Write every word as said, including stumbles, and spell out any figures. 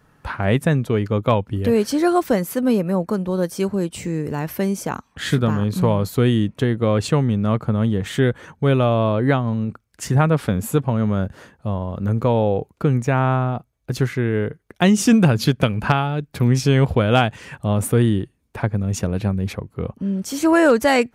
台暂做一个告别。对，其实和粉丝们也没有更多的机会去来分享。是的，没错。所以这个秀敏呢，可能也是为了让其他的粉丝朋友们呃能够更加就是安心的去等他重新回来呃所以他可能写了这样的一首歌。嗯，其实我有在